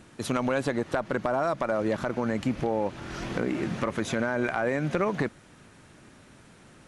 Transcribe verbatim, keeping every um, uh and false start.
Es una ambulancia que está preparada para viajar con un equipo profesional adentro, que